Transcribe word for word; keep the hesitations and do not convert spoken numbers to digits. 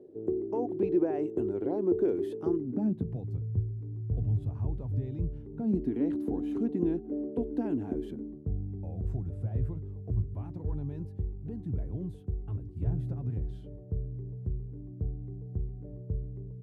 Ook bieden wij een ruime keus aan buitenpotten. Op onze houtafdeling kan je terecht voor schuttingen tot tuinhuizen. Ook voor de vijver of het waterornament bent u bij ons aan het juiste adres.